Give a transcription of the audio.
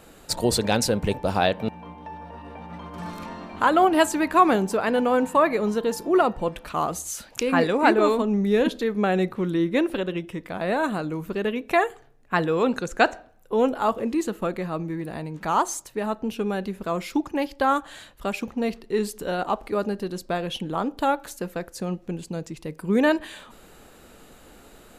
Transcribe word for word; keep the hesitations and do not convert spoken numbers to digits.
Das große Ganze im Blick behalten. Hallo und herzlich willkommen zu einer neuen Folge unseres U L A-Podcasts. Hallo, hallo. Von mir steht meine Kollegin Friederike Geier. Hallo Friederike. Hallo und grüß Gott. Und auch in dieser Folge haben wir wieder einen Gast. Wir hatten schon mal die Frau Schuknecht da. Frau Schuknecht ist äh, Abgeordnete des Bayerischen Landtags der Fraktion Bündnis neunzig der Grünen.